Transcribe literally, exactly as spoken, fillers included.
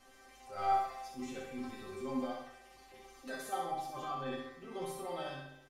Tak, spójrzcie, jak pięknie to wygląda. Jak samo obsmażamy drugą stronę,